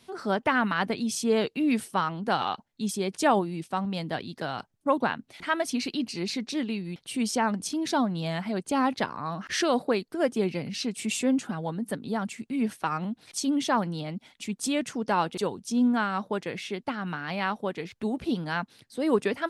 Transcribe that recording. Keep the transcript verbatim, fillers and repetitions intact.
和大麻的一些预防的一些教育方面的一个 program， 他们其实一直是致力于去向青少年还有家长社会各界人士去宣传我们怎么样去预防青少年去接触到酒精啊或者是大麻呀或者是毒品啊，所以我觉得他们